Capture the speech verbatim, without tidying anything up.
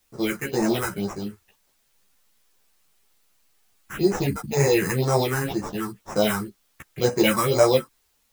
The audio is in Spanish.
color que te llame la atención. Sí, siento que es una buena decisión. O sea, respirar con el agua